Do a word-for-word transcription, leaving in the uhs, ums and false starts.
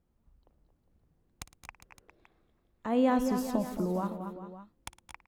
Ai asu sofloa.